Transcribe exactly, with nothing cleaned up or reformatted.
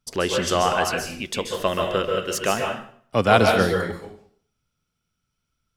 constellations are as you, you tilt the phone up at, at the sky. Oh, that is very cool.